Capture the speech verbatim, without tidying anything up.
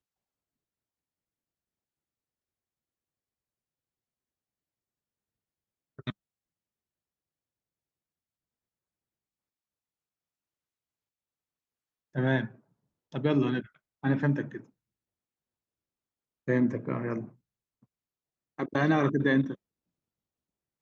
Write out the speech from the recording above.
تمام. طب يلا نبدأ. أنا فهمتك كده. فهمتك، اه، يلا. أبدأ أنا ولا تبدأ أنت؟